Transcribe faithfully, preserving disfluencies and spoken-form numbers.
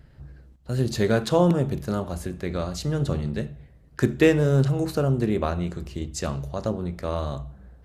사실 제가 처음에 베트남 갔을 때가 십 년 전인데 그때는 한국 사람들이 많이 그렇게 있지 않고 하다 보니까